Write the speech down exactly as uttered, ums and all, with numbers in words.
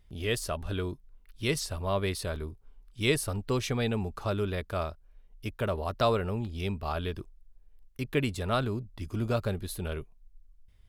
ఏ సభలు, ఏ సమావేశాలు, ఏ సంతోషమైన ముఖాలు లేక ఇక్కడ వాతావరణం ఏం బాలేదు. ఇక్కడి జనాలు దిగులుగా కనిపిస్తున్నారు.